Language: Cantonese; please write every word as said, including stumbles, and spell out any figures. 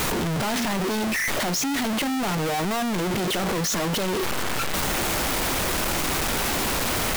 唔該快啲，頭先喺中環和安里跌咗部手機。